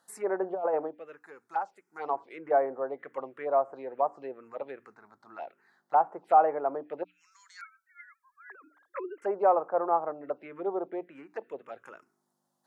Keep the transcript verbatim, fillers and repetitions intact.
தேசிய நெடுஞ்சாலை அமைப்பதற்கு பிளாஸ்டிக் மேன் ஆஃப் இந்தியா என்று அழைக்கப்படும் பேராசிரியர் வாசுதேவன் வரவேற்பு தெரிவித்துள்ளார். பிளாஸ்டிக் சாலைகள் அமைப்பதில் செய்தியாளர் கருணாகரன் நடத்திய விறுவிறு பேட்டியை தற்போது பார்க்கலாம்.